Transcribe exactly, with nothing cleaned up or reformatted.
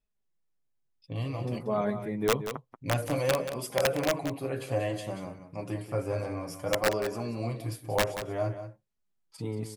Sim, não Não tem vai, como. entendeu? Mas também os caras têm uma cultura diferente, né, meu? Não tem o que fazer, né, meu? Os caras valorizam muito o esporte, tá ligado? Sim,